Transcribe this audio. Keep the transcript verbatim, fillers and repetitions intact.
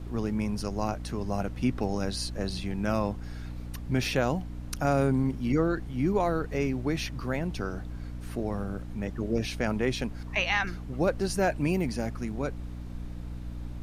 really means a lot to a lot of people, as as you know. Michelle, um, you're you are a wish granter for Make-A-Wish Foundation. I am. What does that mean exactly? What